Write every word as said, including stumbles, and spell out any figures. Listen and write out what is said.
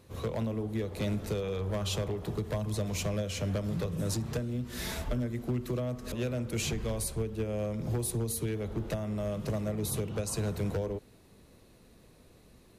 Analógiaként vásároltuk, hogy párhuzamosan lehessen bemutatni az itteni anyagi kultúrát. A jelentősége az, hogy hosszú-hosszú évek után talán először beszélhetünk arról,